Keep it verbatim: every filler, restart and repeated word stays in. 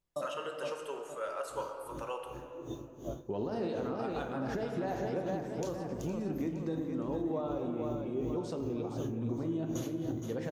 بس عشان انت شفته في اسوأ فتراته. والله انا انا شايف لا لا فرص كتير جدا ان هو ي- يوصل للنجوميه يا باشا.